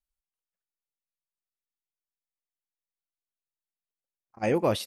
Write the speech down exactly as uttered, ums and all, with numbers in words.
Ah, eu gosto